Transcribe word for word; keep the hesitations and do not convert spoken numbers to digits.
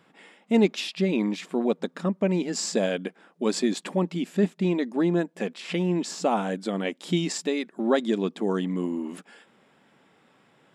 in exchange for what the company has said was his twenty fifteen agreement to change sides on a key state regulatory move.